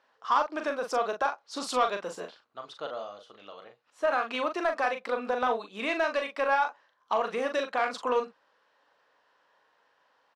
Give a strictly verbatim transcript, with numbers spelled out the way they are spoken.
ಆತ್ಮೀಯತೆಯಿಂದ ಸ್ವಾಗತ, ಸುಸ್ವಾಗತ ಸರ್. ನಮಸ್ಕಾರ ಸುನಿಲ್ ಅವರೇ. ಸರ್, ಹಾಗೆ ಇವತ್ತಿನ ಕಾರ್ಯಕ್ರಮದಲ್ಲಿ ನಾವು ಹಿರಿಯ ನಾಗರಿಕರ ಅವರ ದೇಹದಲ್ಲಿ ಕಾಣಿಸ್ಕೊಳ್ಳೋ